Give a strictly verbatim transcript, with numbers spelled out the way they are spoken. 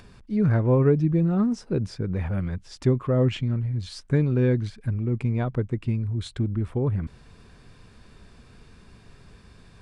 "You have already been answered," said the hermit, still crouching on his thin legs and looking up at the king who stood before him.